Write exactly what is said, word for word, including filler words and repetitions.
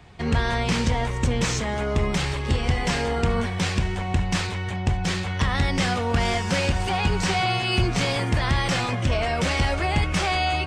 Mine just to show you. I know everything changes. I don't care where it takes.